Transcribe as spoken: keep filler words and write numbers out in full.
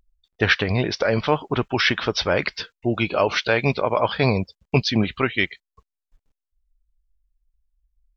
Der Stängel ist einfach oder buschig verzweigt, bogig aufsteigend, aber auch hängend und ziemlich brüchig.